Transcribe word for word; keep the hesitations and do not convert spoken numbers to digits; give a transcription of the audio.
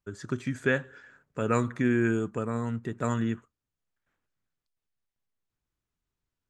ce que tu fais pendant que pendant tes temps libres.